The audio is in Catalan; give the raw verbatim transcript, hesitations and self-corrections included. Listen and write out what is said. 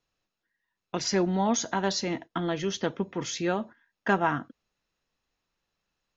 El seu mos ha de ser en la justa proporció que va